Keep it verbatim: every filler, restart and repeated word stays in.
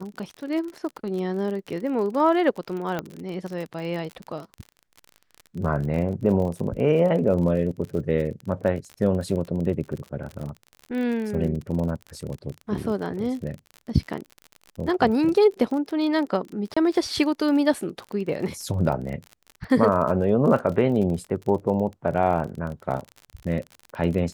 なんか人手不足にはなるけど、でも奪われることもあるもんね。例えば エーアイ とか。まあね、でもその エーアイ が生まれることで、また必要な仕事も出てくるからさ、うん。それに伴った仕事ってあ、いうそうだことですね。ね。確かに。そうなんかそうそう。人間って本当になんかめちゃめちゃ仕事生み出すの得意だよね。そうだね。まあ、あの世の中便利にしていこうと思ったら、なんかね、改善し